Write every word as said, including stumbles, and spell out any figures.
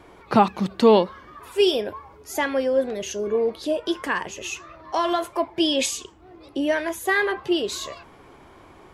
Kako to? Fino, samo je uzmeš u ruke i kažeš, olovko piši. I ona sama piše.